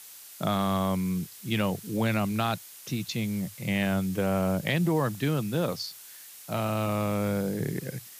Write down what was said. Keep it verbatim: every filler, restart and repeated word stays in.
um, you know, when I'm not teaching and uh, and or I'm doing this. Uh,